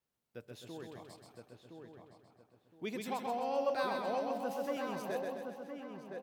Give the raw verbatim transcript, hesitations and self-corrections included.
that the story talks about. We can talk all about all of the things that